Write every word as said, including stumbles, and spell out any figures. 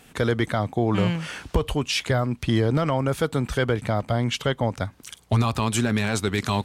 Collet-Bécancour, là. Mm. Pas trop de chicanes. Puis euh, non, non, on a fait une très belle campagne. Je suis très content. On a entendu la mairesse de Bécancour